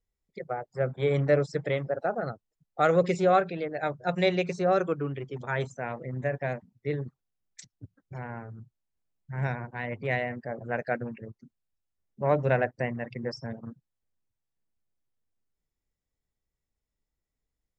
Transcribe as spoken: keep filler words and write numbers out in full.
के बाद जब ये इंदर उससे प्रेम करता था ना, और वो किसी और के लिए अप, अपने लिए किसी और को ढूंढ रही थी, भाई साहब इंदर का दिल। हाँ हाँ, आई आई टी आई एम का लड़का ढूंढ रही थी। बहुत बुरा लगता है इंदर के लिए उस समय।